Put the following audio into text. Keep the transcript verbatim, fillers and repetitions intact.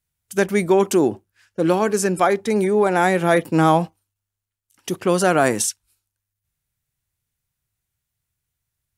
that we go to. The Lord is inviting you and I right now to close our eyes